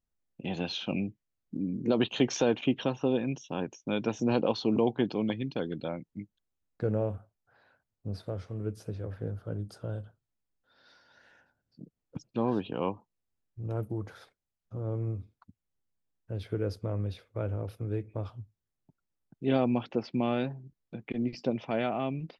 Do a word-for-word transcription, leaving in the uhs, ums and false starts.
Ja, das ist schon, glaube ich, kriegst du halt viel krassere Insights, ne? Das sind halt auch so Locals ohne Hintergedanken. Genau. Das war schon witzig auf jeden Fall die Zeit. Das glaube ich auch. Na gut. Ähm, ja, ich würde erstmal mich weiter auf den Weg machen. Ja, mach das mal. Genieß deinen Feierabend.